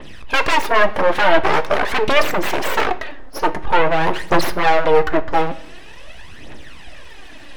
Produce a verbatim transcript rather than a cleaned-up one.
"You just want them very badly, for decency's sake," said the poor wife, this mildly appropriate.